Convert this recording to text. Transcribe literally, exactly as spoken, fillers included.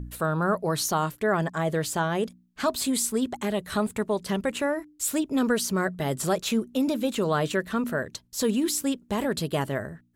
Firmer or softer on either side? Helps you sleep at a comfortable temperature? Sleep Number smart beds let you individualize your comfort, so you sleep better together.